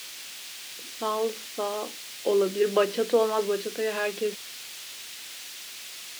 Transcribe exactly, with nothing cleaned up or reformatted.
Salsa olabilir. Bachata olmaz. Bachata'yı herkes